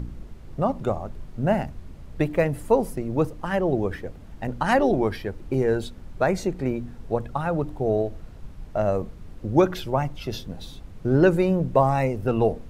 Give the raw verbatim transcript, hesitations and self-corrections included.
not God, man, became filthy with idol worship. And idol worship is basically what I would call uh, works righteousness, living by the law.